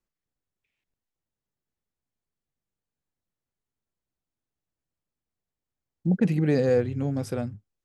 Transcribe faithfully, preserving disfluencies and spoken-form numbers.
ممكن تجيب ري- رينو مثلا.